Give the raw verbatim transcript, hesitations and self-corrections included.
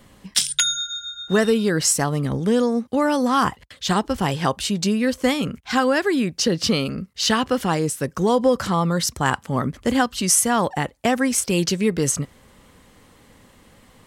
Whether you're selling a little or a lot, Shopify helps you do your thing, however you cha-ching. Shopify is the global commerce platform that helps you sell at every stage of your business.